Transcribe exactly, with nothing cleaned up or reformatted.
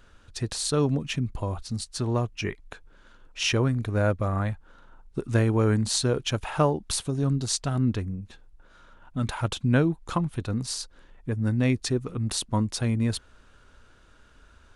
so much importance to logic, showing thereby that they were in search of helps for the understanding, and had no confidence in the native and spontaneous.